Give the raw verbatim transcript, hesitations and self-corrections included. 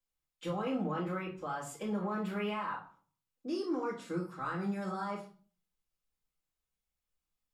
Join Wondery Plus in the Wondery app. Need more true crime in your life?